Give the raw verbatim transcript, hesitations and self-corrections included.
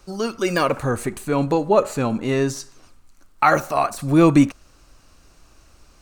absolutely not a perfect film, but what film is? Our thoughts will be